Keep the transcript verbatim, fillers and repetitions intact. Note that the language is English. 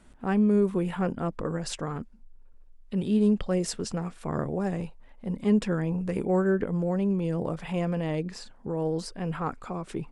I move we hunt up a restaurant. An eating place was not far away, and entering, they ordered a morning meal of ham and eggs, rolls, and hot coffee.